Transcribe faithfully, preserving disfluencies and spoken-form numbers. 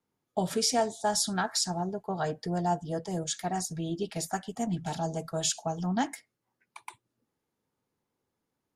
Ofizialtasunak zabalduko gaituela diote euskaraz bihirik ez dakiten iparraldeko eskualdunek?